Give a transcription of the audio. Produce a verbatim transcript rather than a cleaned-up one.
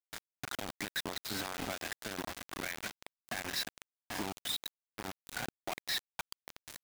The complex was designed by the firm of Greb, Anderson, Roost, and White.